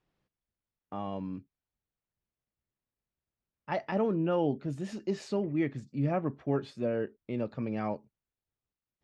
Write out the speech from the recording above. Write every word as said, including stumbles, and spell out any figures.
Um, I I don't know because this is it's so weird because you have reports that are you know coming out